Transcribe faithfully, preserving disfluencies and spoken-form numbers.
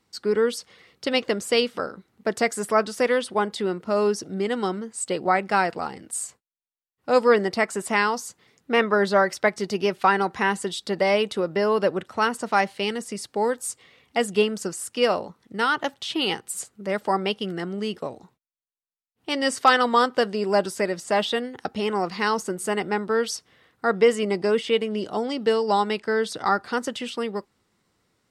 scooters to make them safer, but Texas legislators want to impose minimum statewide guidelines. Over in the Texas House, members are expected to give final passage today to a bill that would classify fantasy sports as games of skill, not of chance, therefore making them legal. In this final month of the legislative session, a panel of House and Senate members are busy negotiating the only bill lawmakers are constitutionally required